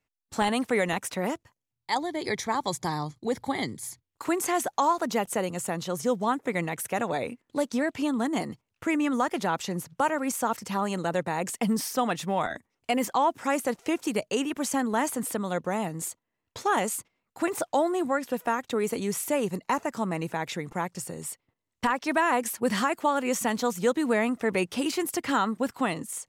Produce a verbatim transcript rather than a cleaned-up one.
Planning for your next trip? Elevate your travel style with Quince. Quince has all the jet-setting essentials you'll want for your next getaway, like European linen, premium luggage options, buttery soft Italian leather bags, and so much more. And is all priced at fifty to eighty percent less than similar brands. Plus, Quince only works with factories that use safe and ethical manufacturing practices. Pack your bags with high-quality essentials you'll be wearing for vacations to come with Quince.